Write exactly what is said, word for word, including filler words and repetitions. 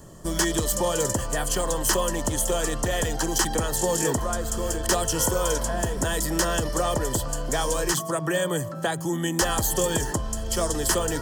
Увидел спойлер, я в черном сонике, сторителлинг, русский трансфозинг. Кто что стоит, найди nine problems. Говоришь проблемы, так у меня стоит. Черный соник,